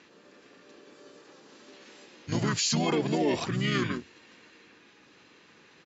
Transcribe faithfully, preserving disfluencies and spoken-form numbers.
Но вы все равно охренели.